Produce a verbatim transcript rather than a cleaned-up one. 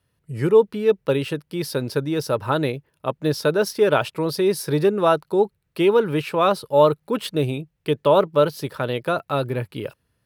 यूरोपीय परिषद की संसदीय सभा ने अपने सदस्य राष्ट्रों से सृजनवाद को केवल विश्वास और कुछ नहीं के तौर पर सिखाने का आग्रह किया।